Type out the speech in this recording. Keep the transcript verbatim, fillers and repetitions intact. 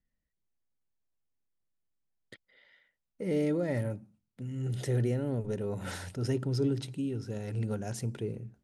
Eh, bueno, mm, teoría no, pero tú sabes cómo son los chiquillos, o sea, el Nicolás siempre